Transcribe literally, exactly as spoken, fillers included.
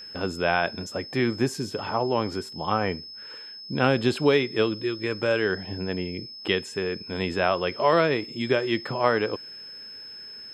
does that. And it's like, dude, this is, how long is this line? No, just wait, it'll, it'll get better. And then he gets it, and then he's out like, all right, you got your card.